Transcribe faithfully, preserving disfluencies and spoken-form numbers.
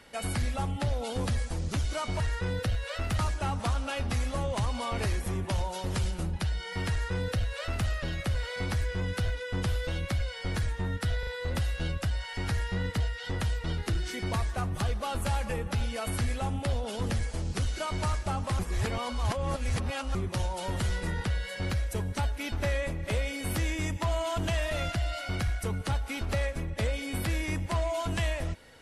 বানাই দিল আমারে জীবন। তুলসী পাতা ভাই বাজারে দিয়াছিলাম মন, দুটা পাতা বাঁধেরাম হলি জীবন। চোখ থাকিতে এই জীবনে, চোখ থাকিতে